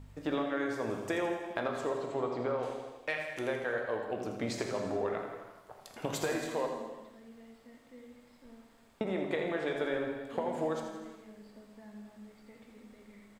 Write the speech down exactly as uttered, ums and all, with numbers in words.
Zit je langer is dan de tail en dat zorgt ervoor dat hij wel echt lekker ook op de piste kan boarden. Nog steeds gewoon medium camber zit erin, gewoon voor